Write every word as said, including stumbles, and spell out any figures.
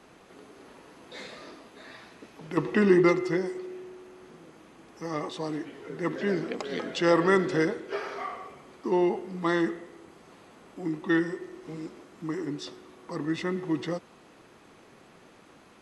Deputy leader थे, sorry deputy chairman थे, तो मैं उनके मैं परमिशन पूछा।